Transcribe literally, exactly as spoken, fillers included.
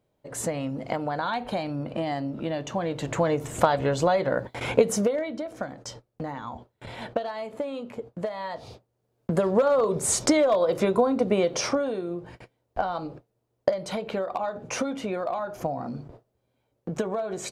scene, and when I came in, you know, twenty to twenty-five years later, it's very different now. But I think that the road still, if you're going to be a true um, and take your art true to your art form, the road is